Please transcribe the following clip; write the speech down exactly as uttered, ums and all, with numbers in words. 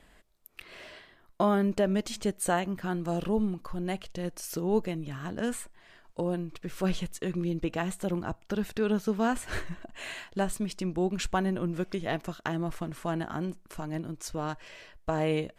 Und damit ich dir zeigen kann, warum Connected so genial ist, und bevor ich jetzt irgendwie in Begeisterung abdrifte oder sowas, lass mich den Bogen spannen und wirklich einfach einmal von vorne anfangen, und zwar bei